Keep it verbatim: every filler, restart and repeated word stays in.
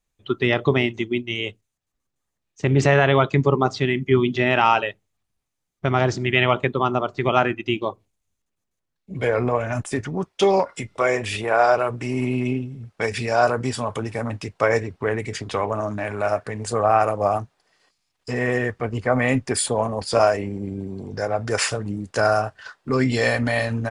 tutti gli argomenti, quindi se mi sai dare qualche informazione in più in generale, poi magari se mi viene qualche domanda particolare ti dico. Beh, allora, innanzitutto i paesi arabi, i paesi arabi sono praticamente i paesi quelli che si trovano nella penisola araba e praticamente sono, sai, l'Arabia Saudita, lo Yemen,